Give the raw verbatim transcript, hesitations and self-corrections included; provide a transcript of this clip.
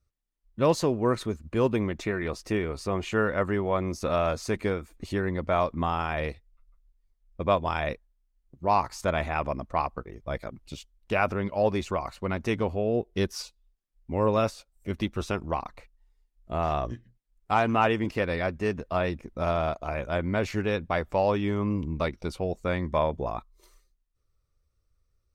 It also works with building materials too. So I'm sure everyone's uh, sick of hearing about my about my rocks that I have on the property. Like I'm just gathering all these rocks. When I dig a hole, it's more or less fifty percent rock. Um, I'm not even kidding. I did like uh, I, I measured it by volume, like this whole thing, blah blah blah.